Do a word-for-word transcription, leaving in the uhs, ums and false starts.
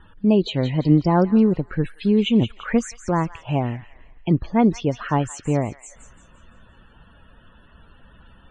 Nature had endowed me with a profusion of crisp black hair and plenty of high spirits.